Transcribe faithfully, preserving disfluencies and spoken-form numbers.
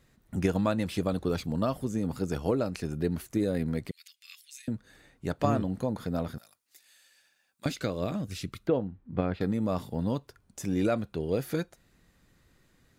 גרמניה עם שבע נקודה שמונה אחוזים, אחרי זה הולנד שזה די מפתיע עם כמעט ארבעה אחוזים, יפן, הונג קונג, וכן הלאה, וכן הלאה. מה שקרה זה שפתאום בשנים האחרונות צלילה מטורפת